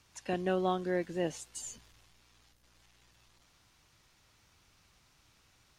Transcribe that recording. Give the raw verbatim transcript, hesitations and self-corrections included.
Alaska no longer exists.